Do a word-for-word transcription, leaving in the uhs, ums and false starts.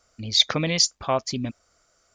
and his Communist Party membership.